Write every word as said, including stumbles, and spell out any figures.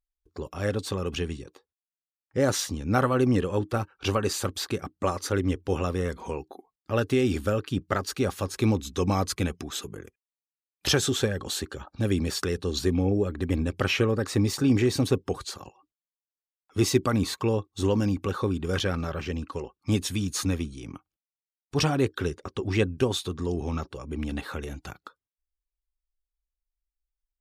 a je docela dobře vidět. Jasně, narvali mě do auta, řvali srbsky a plácali mě po hlavě jak holku. Ale ty jejich velký pracky a facky moc domácky nepůsobily. Třesu se jak osika. Nevím, jestli je to zimou a kdyby nepršelo, tak si myslím, že jsem se pochcal. Vysypaný sklo, zlomený plechový dveře a naražený kolo. Nic víc nevidím. Pořád je klid a to už je dost dlouho na to, aby mě nechali jen tak.